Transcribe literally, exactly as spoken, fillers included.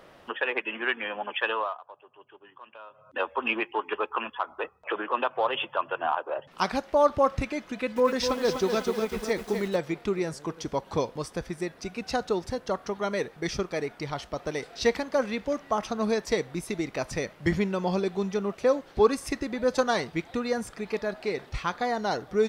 রেখে দিন জুড়ে নিয়ম অনুসারেও আপাতত চব্বিশ ঘন্টা নিবিড় পর্যবেক্ষণে থাকবে। চব্বিশ ঘন্টা পরে সিদ্ধান্ত নেওয়া হবে। আঘাত পাওয়ার পর থেকে ক্রিকেট বোর্ডের সঙ্গে যোগাযোগ রেখেছে কুমিল্লা ভিক্টোরিয়ান্স কর্তৃপক্ষ। মোস্তাফিজের চিকিৎসা চলছে চট্টগ্রামের বেসরকারি একটি হাসপাতালে। সেখানকার রিপোর্ট পাঠানো হয়েছে বিসিবির কাছে। বিভিন্ন মহলে গুঞ্জন উঠলেও পরিস্থিতি বিবেচনায় ভিক্টোরিয়ান্স ক্রিকেটারকে ঢাকায় আনার প্রয়োজন